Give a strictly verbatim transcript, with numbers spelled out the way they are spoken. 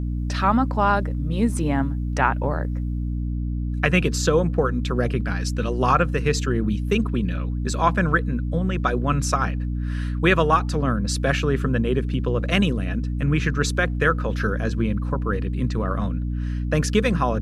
Tamaqua Museum dot org. I think it's so important to recognize that a lot of the history we think we know is often written only by one side. We have a lot to learn, especially from the native people of any land, and we should respect their culture as we incorporate it into our own. Thanksgiving holiday